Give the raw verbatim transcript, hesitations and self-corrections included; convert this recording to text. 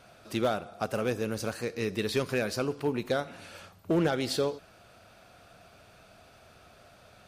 activar a través de nuestra eh, Dirección General de Salud Pública un aviso